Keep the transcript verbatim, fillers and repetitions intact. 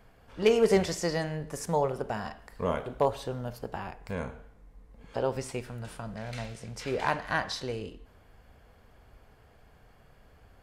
Lee was interested in the small of the back, right. the bottom of the back. Yeah. But obviously from the front they're amazing too. And actually,